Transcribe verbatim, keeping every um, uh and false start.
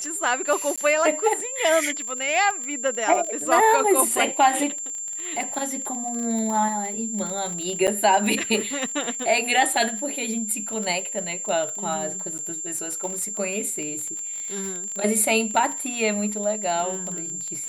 sabe? Que eu acompanho ela cozinhando, tipo, nem é a vida dela, pessoal, que eu Não, mas é acompanho. quase, é quase como uma irmã, amiga, sabe? É engraçado porque a gente se conecta, né, com, a- com as, Uhum, com as outras pessoas como se conhecesse. uhum, Mas isso é empatia, é muito legal quando a uhum. gente se